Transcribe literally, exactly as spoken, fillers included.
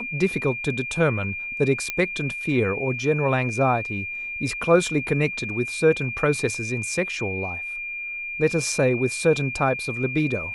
difficult to determine that expectant fear or general anxiety is closely connected with certain processes in sexual life, let us say with certain types of libido.